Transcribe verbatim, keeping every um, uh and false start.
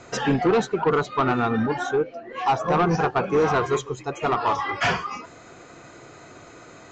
Les pintures que corresponen al mur sud estaven repartides als dos costats de la porta.